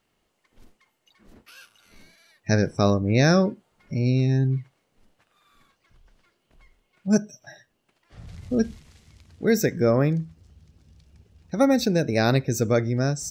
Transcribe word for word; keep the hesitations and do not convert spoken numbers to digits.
Have it follow me out, and... What the... What? Where's it going? Have I mentioned that the Onyx is a buggy mess?